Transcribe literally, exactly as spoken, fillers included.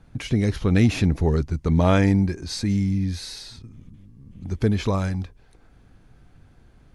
interesting explanation for it, that the mind sees the finish line.